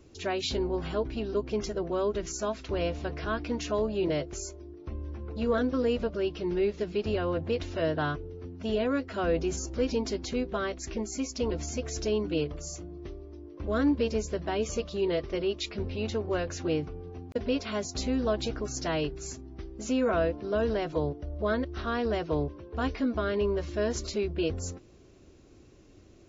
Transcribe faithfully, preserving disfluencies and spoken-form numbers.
demonstration will help you look into the world of software for car control units. You unbelievably can move the video a bit further. The error code is split into two bytes consisting of sixteen bits. One bit is the basic unit that each computer works with. The bit has two logical states. zero, low level, one, high level. By combining the first two bits,